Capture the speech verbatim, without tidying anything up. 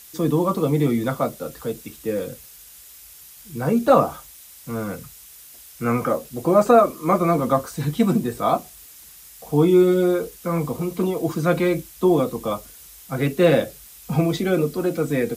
そういう動画とか見る余裕なかったって帰ってきて、泣いたわ。うん。なんか、僕はさ、まだなんか学生気分でさ、こういう、なんか本当におふざけ動画とか上げて、面白いの撮れたぜと